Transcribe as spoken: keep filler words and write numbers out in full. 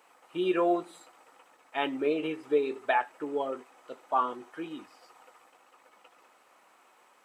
He rose and made his way back toward the palm trees.